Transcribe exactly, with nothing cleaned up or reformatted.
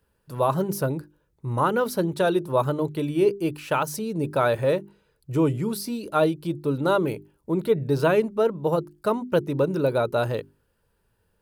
वाहन संघ मानव संचालित वाहनों के लिए एक शासी निकाय है जो यूसीआई की तुलना में उनके डिज़ाइन पर बहुत कम प्रतिबंध लगाता है।